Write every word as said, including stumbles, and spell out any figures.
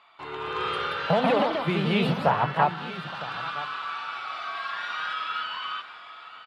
หงส์หยก วี ยี่สิบสาม ครับ